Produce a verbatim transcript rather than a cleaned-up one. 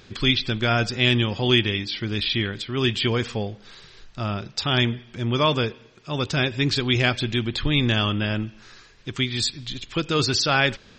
completion of God's annual holy days for this year. It's a really joyful uh, time, and with all the all the time things that we have to do between now and then, if we just just put those aside